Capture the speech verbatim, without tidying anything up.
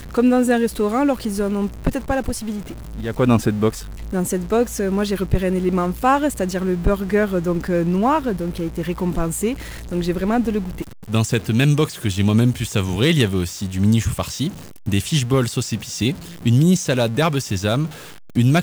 comme dans un restaurant, alors qu'ils n'en ont peut-être pas la possibilité. Il y a quoi dans cette box ? Dans cette box, moi j'ai repéré un élément phare, c'est-à-dire le burger donc, euh, noir, donc, qui a été récompensé. Donc j'ai vraiment hâte de le goûter. Dans cette même box que j'ai moi-même pu savourer, il y avait aussi du mini chou farci, des fishballs sauce épicée, une mini salade d'herbes sésame, une